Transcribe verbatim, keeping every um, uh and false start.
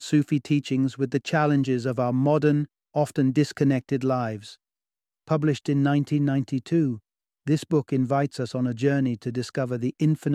Sufi teachings with the challenges of our modern, often disconnected lives. Published in nineteen ninety-two, this book invites us on a journey to discover the infinite